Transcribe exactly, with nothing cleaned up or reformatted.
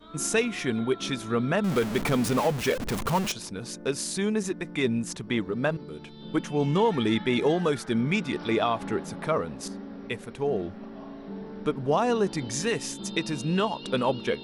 Sensation which is remembered becomes an object of consciousness as soon as it begins to be remembered, which will normally be almost immediately after its occurrence, if at all. But while it exists, it is not an object